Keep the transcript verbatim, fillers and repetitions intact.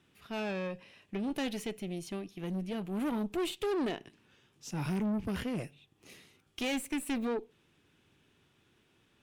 fera euh, le montage de cette émission et qui va nous dire bonjour en Pushtun. Sahar Mubakher. Qu'est-ce que c'est beau!